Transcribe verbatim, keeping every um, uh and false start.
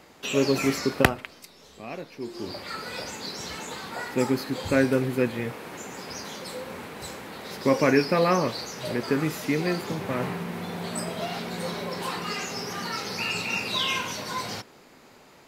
Vai conseguir escutar. Para, Chuco. Você vai conseguir escutar ele dando risadinha. O aparelho tá lá, ó. Metendo em cima e eles não param.